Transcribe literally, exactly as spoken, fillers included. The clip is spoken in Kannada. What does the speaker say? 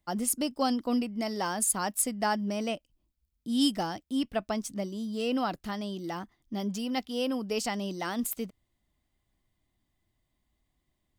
ಸಾಧಿಸ್ಬೇಕು ಅನ್ಕೊಂಡಿದ್ನೆಲ್ಲ ಸಾಧ್ಸಿದ್ದಾದ್ಮೇಲೆ ಈಗ ಈ ಪ್ರಪಂಚ್ದಲ್ಲಿ ಏನೂ ಅರ್ಥನೇ ಇಲ್ಲ, ನನ್ ಜೀವ್ನಕ್ ಏನೂ ಉದ್ದೇಶನೇ ಇಲ್ಲ ಅನ್ಸ್ತಿದೆ.